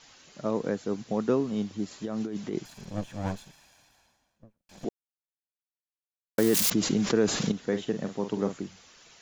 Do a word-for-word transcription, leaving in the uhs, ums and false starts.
or as a model in his younger days. What inspired his interest in fashion and photography?